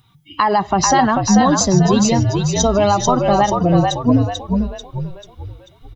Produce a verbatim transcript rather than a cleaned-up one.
A la façana, molt senzilla, sobre la porta d'arc de mig punt,